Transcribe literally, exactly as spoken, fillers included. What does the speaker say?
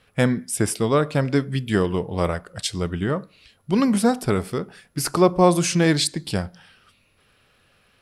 Hem sesli olarak hem de videolu olarak açılabiliyor. Bunun güzel tarafı, biz Clubhouse'da şuna eriştik ya.